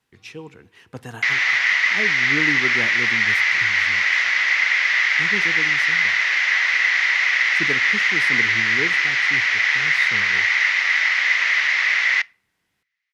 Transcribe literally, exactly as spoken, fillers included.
your children, but that I, I really regret living with conviction. Nobody's ever going to say that. See, but a Christian is somebody who lives by truth, but does so